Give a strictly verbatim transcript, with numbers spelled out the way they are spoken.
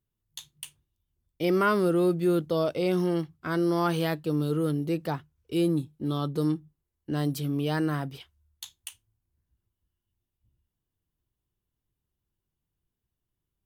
Emma nwere obi ụtọ ịhụ anụ ọhịa Cameroon dịka enyi na ọdụm na njem ya na-abịa.